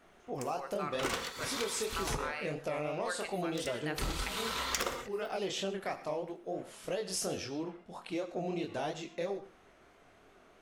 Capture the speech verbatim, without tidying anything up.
por lá também. Se você quiser entrar na nossa comunidade no Facebook, procura Alexandre Cataldo ou Fred Sanjuro, porque a comunidade é o